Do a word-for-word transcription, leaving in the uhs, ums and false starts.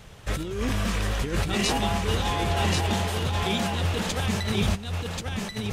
Blue, here comes Blue. Here comes Blue. Eating up the track, eating up the track, and he